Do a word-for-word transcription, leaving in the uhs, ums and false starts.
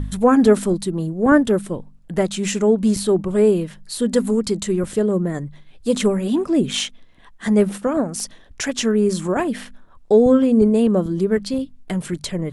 It's wonderful to me, wonderful, that you should all be so brave, so devoted to your fellow men, yet you're English. And in France, treachery is rife, all in the name of liberty and fraternity.